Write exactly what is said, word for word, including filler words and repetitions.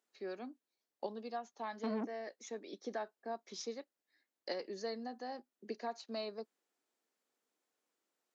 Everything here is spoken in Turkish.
yapıyorum. Onu biraz tencerede Hı-hı. şöyle bir iki dakika pişirip e, üzerine de birkaç meyve